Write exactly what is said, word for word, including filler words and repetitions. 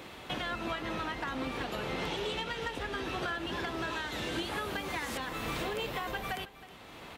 Nakakuha ng mga tamang sagot. Hindi naman masamang gumamit ng mga wikang banyaga, ngunit dapat pa rin